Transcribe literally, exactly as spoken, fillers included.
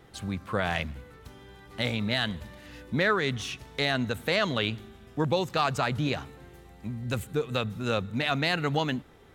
As we pray. Amen. Marriage and the family were both God's idea. The, the, the, the, a man and a woman